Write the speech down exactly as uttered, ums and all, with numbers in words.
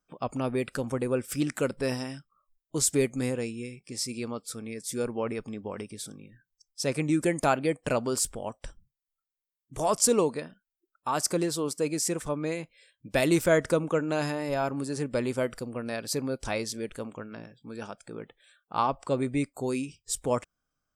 अपना wait comfortable feel करते हैं उस वेट में रहिए, किसी की मत सुनिए, इट्स योर बॉडी, अपनी बॉडी की सुनिए। Second, you can target trouble spot. बहुत से लोग हैं आजकल ये सोचते हैं कि सिर्फ हमें बेली फैट कम करना है, यार मुझे सिर्फ बेली फैट कम करना है, यार सिर्फ मुझे थाइस वेट कम करना है, मुझे हाथ के वेट। आप कभी भी कोई स्पॉट